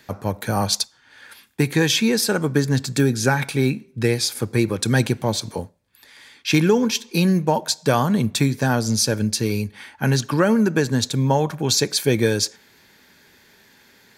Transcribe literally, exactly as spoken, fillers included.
podcast, because she has set up a business to do exactly this for people, to make it possible. She launched Inbox Done in two thousand seventeen and has grown the business to multiple six figures.